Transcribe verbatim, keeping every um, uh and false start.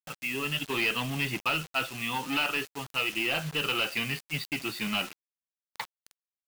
partido en el gobierno municipal asumió la responsabilidad de relaciones institucionales.